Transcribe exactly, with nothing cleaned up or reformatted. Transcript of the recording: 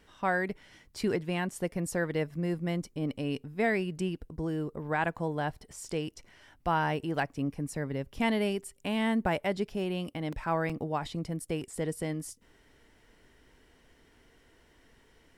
hard to advance the conservative movement in a very deep blue radical left state by electing conservative candidates and by educating and empowering Washington state citizens.